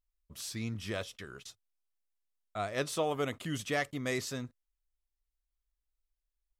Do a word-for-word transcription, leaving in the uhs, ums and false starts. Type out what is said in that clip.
obscene gestures. Uh, Ed Sullivan accused Jackie Mason